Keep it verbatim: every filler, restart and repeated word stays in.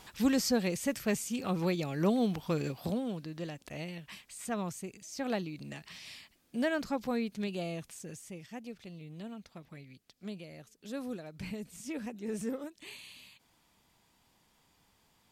Vous le saurez cette fois-ci en voyant l'ombre ronde de la Terre s'avancer sur la Lune. quatre-vingt-treize virgule huit mégahertz, c'est Radio Pleine Lune, quatre-vingt-treize virgule huit mégahertz, je vous le répète, sur Radio Zone.